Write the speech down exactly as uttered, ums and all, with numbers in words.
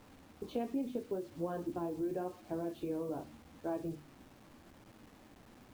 The championship was won by Rudolf Caracciola, driving